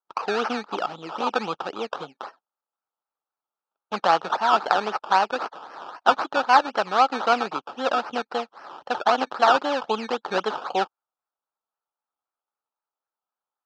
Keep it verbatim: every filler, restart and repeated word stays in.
kosen wie eine jede Mutter ihr Kind. Und da geschah es eines Tages, als sie gerade der Morgensonne die Tür öffnete, dass eine kleine, runde Tür des Frucht